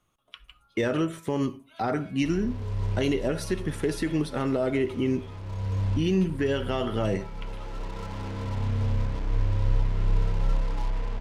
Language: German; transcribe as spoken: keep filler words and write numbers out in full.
Earl von Argyll eine erste Befestigungsanlage in Inverary.